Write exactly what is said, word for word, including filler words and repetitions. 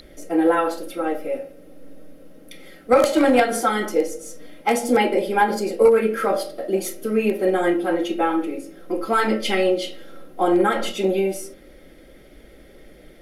and allow us to thrive here. Rodstrom and the other scientists estimate that humanity's already crossed at least three of the nine planetary boundaries on climate change, on nitrogen use,